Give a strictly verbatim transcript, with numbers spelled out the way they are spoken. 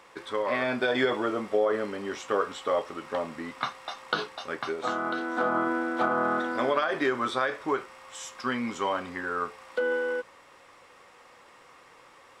guitar. And uh, you have rhythm, volume, and your start and stop for the drum beat, like this. And what I did was I put strings on here